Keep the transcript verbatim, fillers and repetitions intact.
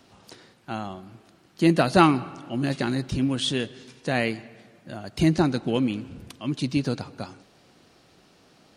啊，今天早上我们要讲的题目是在呃天上的国民。我们一起低头祷告。